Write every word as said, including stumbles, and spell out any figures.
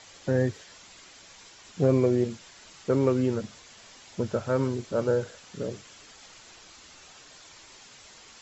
ماشي. يلا بينا. يلا بينا. متحمس على. يلا.